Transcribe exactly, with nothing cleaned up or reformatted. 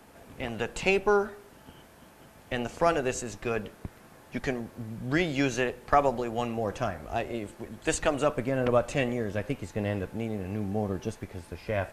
and the taper in the front of this is good. You can reuse it probably one more time. I, if this comes up again in about ten years, I think he's going to end up needing a new motor just because the shaft